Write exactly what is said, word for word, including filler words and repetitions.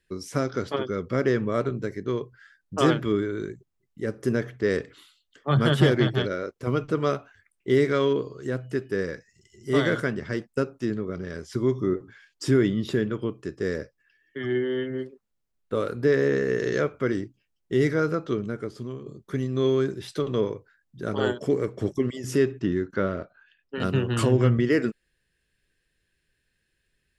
サーカスとはい、かバレエもあるんだけど、全はい、部やってなくて、はい、街歩いたらたまたま映画をやってて、映画はい。館に入ったっていうのがね、すごく強い印象に残ってて、えー、とで、やっぱり映画だとなんかその国の人の、あのはい。こ国民性っていうか、うん、あふんふんふの顔がん。見れる